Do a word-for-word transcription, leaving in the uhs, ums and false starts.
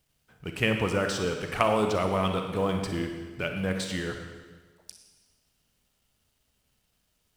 The camp was actually at the college I wound up going to that next year.